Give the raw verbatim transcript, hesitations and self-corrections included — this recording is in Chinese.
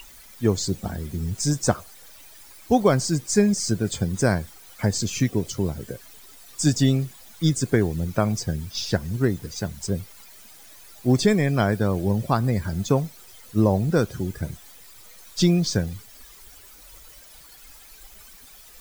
又是百灵之长。不管是真实的存在还是虚构出来的，至今一直被我们当成祥瑞的象征。五千年来的文化内涵中，龙的图腾、精神